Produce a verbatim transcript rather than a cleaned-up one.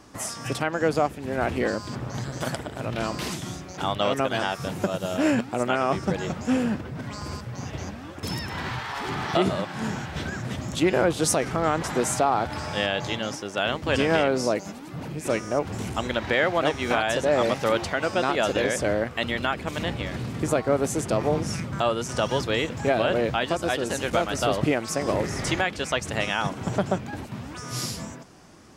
If the timer goes off and you're not here, I don't know. I don't know I don't what's know, gonna man. happen, but uh, I don't know. Be pretty. Uh-oh. Gino is just like hung on to this stock. Yeah, Gino says, I don't play Gino no games. is like, he's like, nope. I'm going to bear one nope, of you guys. Today. I'm going to throw a turnip at not the other. Today, sir. And you're not coming in here. He's like, oh, this is doubles? Oh, this is doubles? Wait. Yeah, what? Wait. I just, I just was, entered I by myself. This was P M singles. T-Mac just likes to hang out.